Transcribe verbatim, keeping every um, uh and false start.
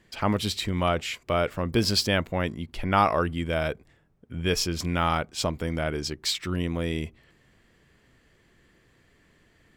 How much is too much? But from a business standpoint, you cannot argue that this is not something that is extremely